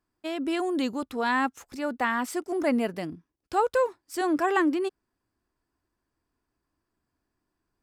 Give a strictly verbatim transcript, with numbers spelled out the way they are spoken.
बे उन्दै गथ'आ फुख्रियाव दासो गुंग्राय नेरदों। थौ थौ जों ओंखारलांदिनि।